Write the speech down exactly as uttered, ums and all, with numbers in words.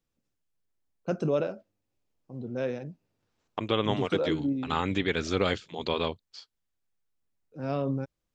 خدت الورقه الحمد لله يعني. الحمد لله انهم الدكتور قال اوريدي، انا لي عندي بينزلوا اي في الموضوع دوت. آه